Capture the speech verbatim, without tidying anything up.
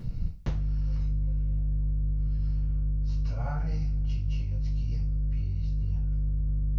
старые чеченские песни.